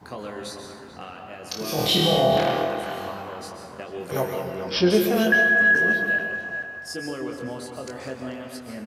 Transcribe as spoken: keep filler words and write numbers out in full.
colors uh, as well. Sentiment. That will vary. Alors, je vais faire un... Similar with most other headlamps and